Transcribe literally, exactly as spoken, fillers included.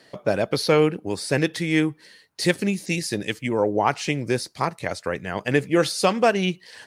that episode. We'll send it to you. Tiffany Thiessen, if you are watching this podcast right now, and if you're somebody